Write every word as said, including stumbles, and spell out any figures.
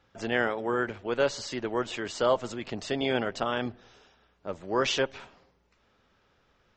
It's an inerrant word with us to see the words for yourself as we continue in our time of worship.